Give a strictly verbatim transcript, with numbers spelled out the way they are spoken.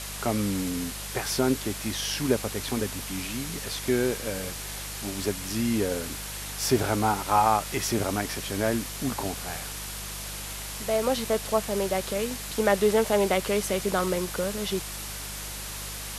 comme personne qui a été sous la protection de la D P J, est-ce que euh, vous vous êtes dit euh, c'est vraiment rare et c'est vraiment exceptionnel ou le contraire? Ben moi, j'ai fait trois familles d'accueil. Puis ma deuxième famille d'accueil, ça a été dans le même cas. J'ai